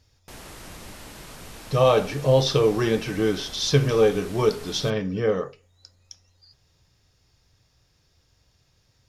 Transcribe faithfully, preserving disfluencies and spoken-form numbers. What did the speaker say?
Dodge also reintroduced simulated wood the same year.